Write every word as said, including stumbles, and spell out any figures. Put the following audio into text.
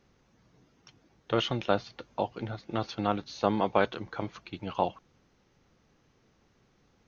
Deutschland leistet auch internationale Zusammenarbeit im Kampf gegen Rauchen.